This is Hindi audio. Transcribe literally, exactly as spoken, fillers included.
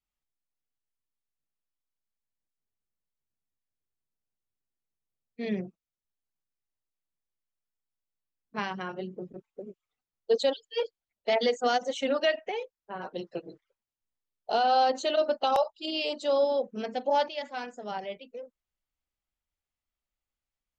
हम्म। हाँ हाँ, बिल्कुल बिल्कुल। तो चलो फिर पहले सवाल से शुरू करते हैं। हाँ बिल्कुल बिल्कुल। अ, चलो बताओ कि ये जो, मतलब बहुत ही आसान सवाल है, ठीक है।